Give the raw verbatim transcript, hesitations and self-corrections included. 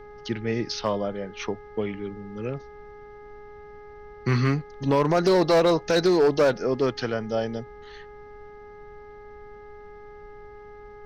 girmeyi sağlar yani. Çok bayılıyorum bunlara. Hı hı. Normalde o da aralıktaydı, o da o da ötelendi aynen.